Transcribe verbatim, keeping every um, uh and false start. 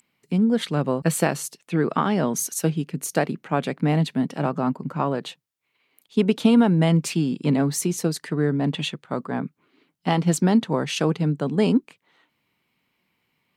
English level assessed through I E L T S so he could study project management at Algonquin College. He became a mentee in OCISO's career mentorship program, and his mentor showed him the link